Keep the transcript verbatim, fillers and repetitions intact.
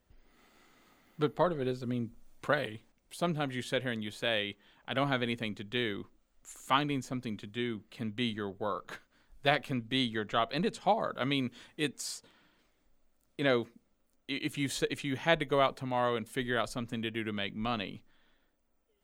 But part of it is, I mean, pray. Sometimes you sit here and you say, I don't have anything to do. Finding something to do can be your work. That can be your job. And it's hard. I mean, it's, you know, if you if you had to go out tomorrow and figure out something to do to make money,